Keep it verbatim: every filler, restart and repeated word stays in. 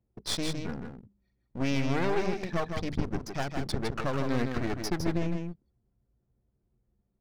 achievement. We really help people to tap into their culinary creativity,